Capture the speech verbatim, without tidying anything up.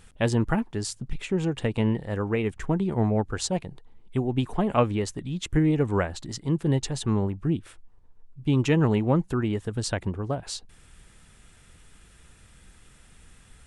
As in practice, the pictures are taken at a rate of twenty or more per second. It will be quite obvious that each period of rest is infinitesimally brief, being generally one thirtieth of a second or less.